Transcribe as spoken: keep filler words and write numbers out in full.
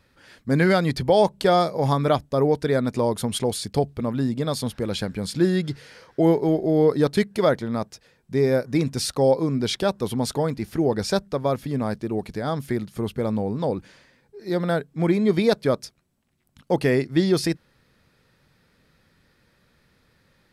Men nu är han ju tillbaka och han rattar återigen ett lag som slåss i toppen av ligorna, som spelar Champions League. Och, och, och jag tycker verkligen att det, det inte ska underskattas, och man ska inte ifrågasätta varför United åker till Anfield för att spela noll noll. Jag menar, Mourinho vet ju att okej, okay, vi och sitt